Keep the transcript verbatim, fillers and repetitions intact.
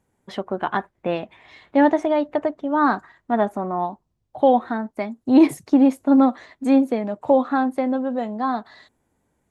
職があって、で、私が行った時は、まだその後半戦、イエス・キリストの人生の後半戦の部分が、